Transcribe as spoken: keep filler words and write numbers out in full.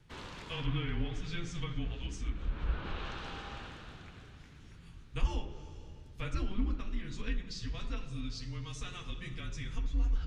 大队队王思先示范过好多次。然后，反正我就问当地人说：“哎，你们喜欢这样子的行为吗？塞纳河变干净。”他们说他们很